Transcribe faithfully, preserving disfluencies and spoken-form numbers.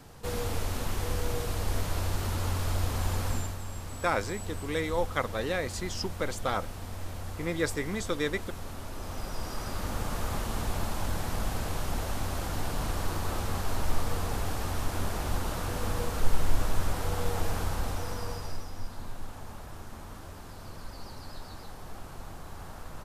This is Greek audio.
Κοιτάζει και του λέει: «Ω χαρταλιά, εσύ superstar». Την ίδια στιγμή στο διαδίκτυο